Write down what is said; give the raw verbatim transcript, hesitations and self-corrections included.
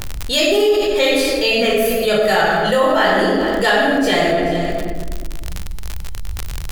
ఎయిటీహెచ్ index యొక్క లోపాన్ని గమనించారు.